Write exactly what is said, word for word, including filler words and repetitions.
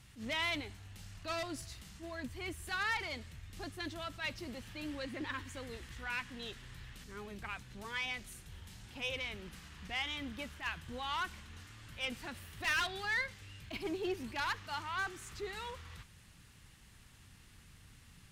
then goes towards his side and puts Central up by two. This thing was an absolute track meet. Now we've got Bryant, Caden, Bennons gets that block into Fowler, and he's got the Hobbs too.